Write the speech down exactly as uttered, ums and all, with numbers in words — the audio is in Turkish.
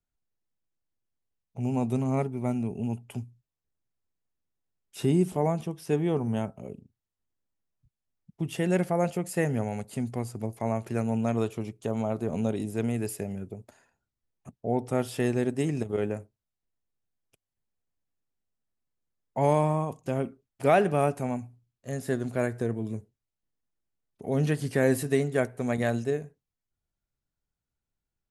Onun adını harbi ben de unuttum. Şeyi falan çok seviyorum ya. Bu şeyleri falan çok sevmiyorum ama Kim Possible falan filan onlar da çocukken vardı ya, onları izlemeyi de sevmiyordum. O tarz şeyleri değil de böyle. Aa da, galiba tamam. En sevdiğim karakteri buldum. Oyuncak hikayesi deyince aklıma geldi.